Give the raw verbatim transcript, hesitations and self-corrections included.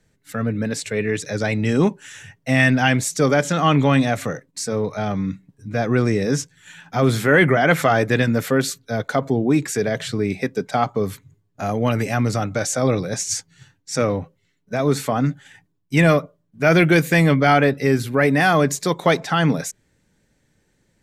firm administrators as I knew. And I'm still, that's an ongoing effort. So um, that really is. I was very gratified that in the first uh, couple of weeks, it actually hit the top of uh, one of the Amazon bestseller lists. So that was fun. You know, the other good thing about it is right now, it's still quite timeless.